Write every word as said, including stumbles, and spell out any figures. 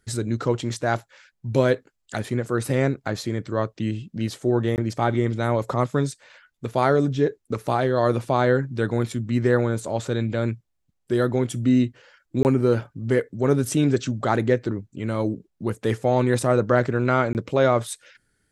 This is a new coaching staff, but I've seen it firsthand. I've seen it throughout the these four games, these five games now of conference. The Fire are legit. The Fire are the Fire. They're going to be there when it's all said and done. They are going to be one of the one of the teams that you got to get through. You know, if they fall on your side of the bracket or not in the playoffs,